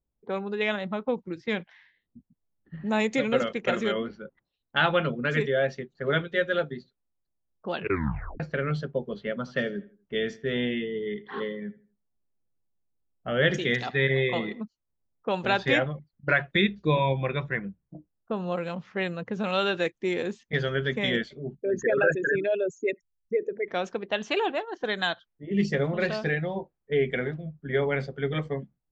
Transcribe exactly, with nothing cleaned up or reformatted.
todo el mundo llega a la misma conclusión. Nadie tiene No, una pero, pero me explicación. gusta. Ah, bueno, una que te Sí. iba a decir. Seguramente ya te la has visto. ¿Cuál? Estreno hace poco, se llama Seven, que es de, eh, a ver, que Sí, es claro. de, Con, con ¿cómo Brad se Pitt, llama? Brad Pitt con Morgan Freeman, con Morgan Freeman, que son los detectives que son que detectives. Uf, le buscan hicieron el un reestreno, asesino de los siete, siete pecados capitales. Sí, lo volvieron a estrenar. sí, le hicieron un O sea, reestreno, eh, creo que cumplió, bueno, esa película fue